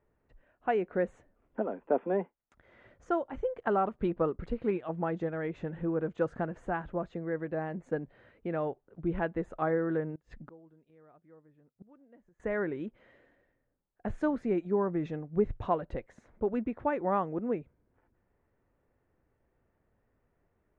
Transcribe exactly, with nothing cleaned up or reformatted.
Hiya, Chris. Hello, Stephanie. So I think a lot of people, particularly of my generation, who would have just kind of sat watching Riverdance and, you know, we had this Ireland golden era of Eurovision, wouldn't necessarily associate Eurovision with politics. But we'd be quite wrong, wouldn't we?